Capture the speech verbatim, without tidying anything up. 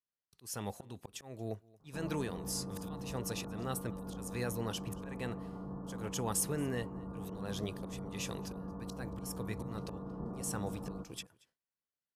samochodu, pociągu i wędrując w dwa tysiące siedemnastym podczas wyjazdu na Spitsbergen przekroczyła słynny równoleżnik osiemdziesiąty. Być tak blisko bieguna to niesamowite uczucie.